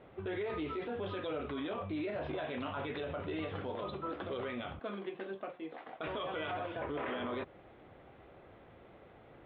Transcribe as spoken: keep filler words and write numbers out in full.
¿Pero qué decís? Si esto fuese el color tuyo, irías así, a que no, a que te lo esparcirías un poco. Pues venga. Con mi pincel esparcido.